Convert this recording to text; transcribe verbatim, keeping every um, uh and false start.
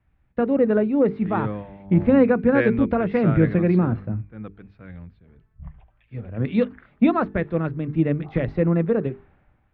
della Juve si fa io il finale di campionato e tutta la Champions che è rimasta. Sia, tendo a pensare che non sia vero. Io, io, io mi aspetto una smentita, cioè se non è vero...